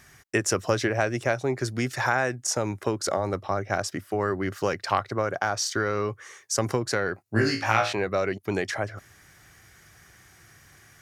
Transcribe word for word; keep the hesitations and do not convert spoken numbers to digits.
it's a pleasure to have you, Kathleen, because we've had some folks on the podcast before. We've like talked about Astro. Some folks are really passionate about it when they try to